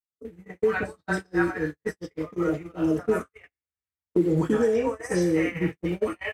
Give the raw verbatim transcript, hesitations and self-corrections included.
El objetivo de la Junta de Andalucía, cuyo objetivo es eh, disponer